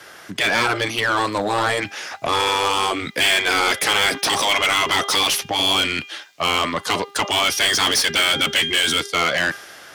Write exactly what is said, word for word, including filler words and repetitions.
get Adam in here on the line um, and uh, kind of talk a little bit about college football and um, a couple, couple other things. Obviously, the, the big news with uh, Aaron